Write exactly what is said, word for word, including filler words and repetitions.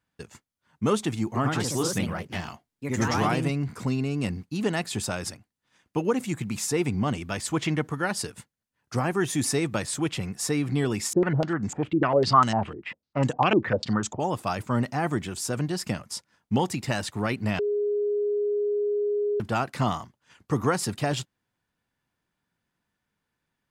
Most of you aren't, aren't just listening, listening right now. You're, You're driving, driving, cleaning, and even exercising. But what if you could be saving money by switching to Progressive? Drivers who save by switching save nearly seven hundred fifty dollars on average. And auto customers qualify for an average of seven discounts. Multitask right now. Dot com. Progressive Casualty.